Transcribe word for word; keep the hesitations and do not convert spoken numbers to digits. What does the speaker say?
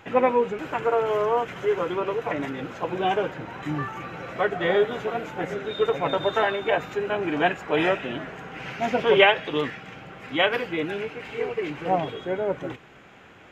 କଥା କହୁଛନ୍ତି ତାଙ୍କର କିଏ ଗରିବ ଲୋକ ପାଇନାହାନ୍ତି ସବୁ ଗାଁରେ ଅଛନ୍ତି ବଟ୍ ଯେହେତୁ ସେମାନେ ସ୍ପେସିଫିକ୍ ଗୋଟେ ଫଟୋ ଫଟୋ ଆଣିକି ଆସିଛନ୍ତି ତାଙ୍କୁ ଗ୍ରିଭାନ୍ସ କହିବା ପାଇଁ ୟା ଦେହରେ ଜେନ୍ୟୁଇନିଟି କିଏ ଗୋଟେ